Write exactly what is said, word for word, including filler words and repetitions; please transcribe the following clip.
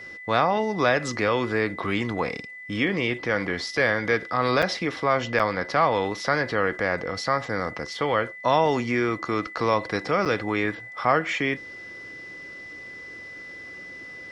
Well, let's go the green way. You need to understand that unless you flush down a towel, sanitary pad or something of that sort, all you could clog the toilet with, hard shit,